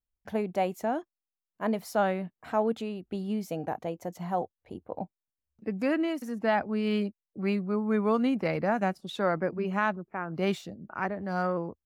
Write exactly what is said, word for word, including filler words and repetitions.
include data? And if so, how would you be using that data to help people? The good news is that we we we will need data, that's for sure, but we have a foundation. I don't know